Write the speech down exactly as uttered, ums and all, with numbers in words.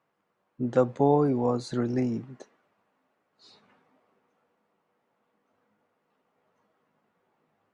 The boy was relieved.